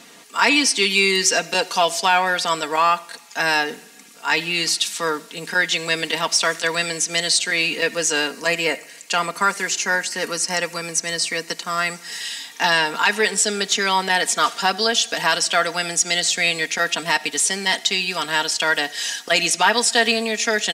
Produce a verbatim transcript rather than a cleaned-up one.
I used to use a book called Flowers on the Rock. Uh, I used for encouraging women to help start their women's ministry. It was a lady at John MacArthur's church that was head of women's ministry at the time. Um, I've written some material on that. It's not published, but how to start a women's ministry in your church. I'm happy to send that to you on how to start a ladies' Bible study in your church.